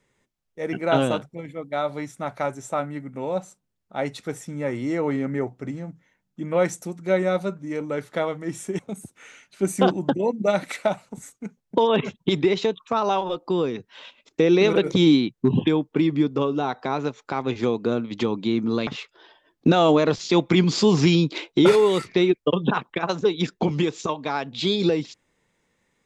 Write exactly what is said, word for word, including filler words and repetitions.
Era engraçado Ah, que eu jogava isso na casa desse amigo nosso. Aí, tipo assim, ia eu e meu primo, e nós tudo ganhava dele. Nós ficava meio sem. Tipo assim, o dono da casa. oi, e deixa eu te falar uma coisa. Você lembra que o seu primo e o dono da casa ficava jogando videogame lá em... Não, era seu primo Suzinho. Eu, eu tenho o dono da casa e comer salgadinho lá em